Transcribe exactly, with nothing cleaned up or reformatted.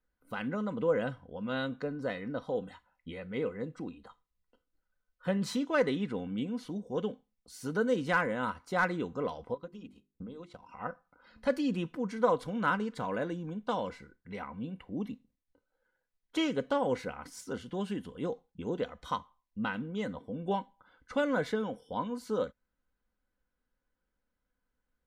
反正那么多人，我们跟在人的后面，也没有人注意到。很奇怪的一种民俗活动，死的那家人啊，家里有个老婆和弟弟，没有小孩。他弟弟不知道从哪里找来了一名道士，两名徒弟。这个道士啊，四十多岁左右，有点胖，满面的红光，穿了身黄色